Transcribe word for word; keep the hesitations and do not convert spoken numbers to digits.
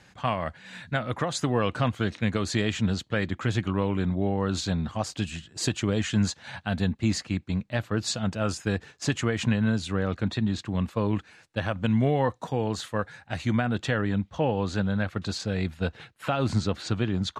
power. Now, across the world, conflict negotiation has played a critical role in wars, in hostage situations and in peacekeeping efforts. And as the situation in Israel continues to unfold, there have been more calls for a humanitarian pause in an effort to save the thousands of civilians